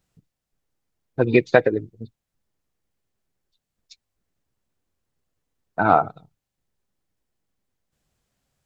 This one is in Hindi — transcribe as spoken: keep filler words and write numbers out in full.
संगीत का चलेंगे। हाँ।